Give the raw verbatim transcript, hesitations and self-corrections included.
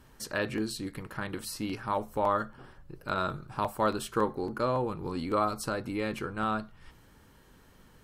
edges, you can kind of see how far um, how far the stroke will go, and will you go outside the edge or not.